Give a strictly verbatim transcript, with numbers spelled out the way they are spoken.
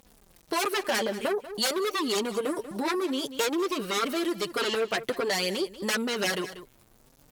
పూర్వకాలంలో ఎనిమిది ఏనుగులు భూమిని ఎనిమిది వేర్వేరు దిక్కులలో పట్టుకున్నాయని నమ్మేవారు.